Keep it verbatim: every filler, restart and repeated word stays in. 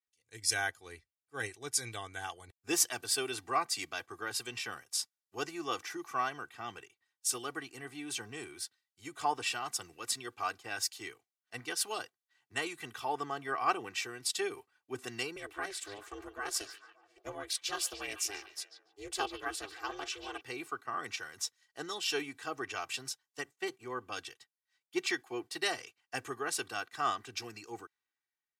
Exactly. Great, let's end on that one. This episode is brought to you by Progressive Insurance. Whether you love true crime or comedy, celebrity interviews or news, you call the shots on what's in your podcast queue. And guess what? Now you can call them on your auto insurance too, with the Name Your Price tool from Progressive. It works just the way it sounds. You tell Progressive how much you want to pay for car insurance, and they'll show you coverage options that fit your budget. Get your quote today at Progressive dot com to join the over